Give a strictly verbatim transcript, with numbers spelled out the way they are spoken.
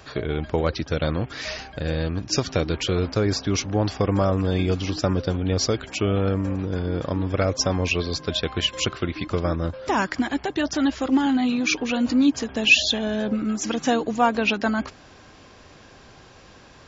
połaci terenu. Co wtedy? Czy to jest już błąd formalny i odrzucamy ten wniosek, czy on wraca, może zostać jakoś przekwalifikowany? Tak, na etapie oceny formalnej już urzędnicy też zwracają uwagę, że dana